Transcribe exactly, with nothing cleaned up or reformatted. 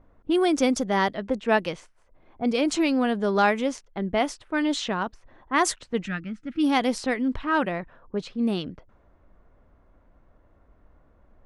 He went into that of the druggist's, and entering one of the largest and best furnished shops, asked the druggist if he had a certain powder, which he named.